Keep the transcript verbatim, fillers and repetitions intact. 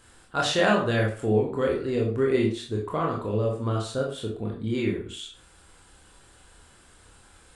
I shall therefore greatly abridge the chronicle of my subsequent years.